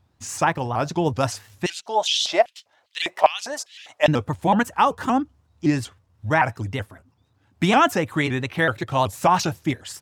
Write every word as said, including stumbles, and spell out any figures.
psychological, thus physical shift that it causes, and the performance outcome is radically different. Beyonce created a character called Sasha Fierce,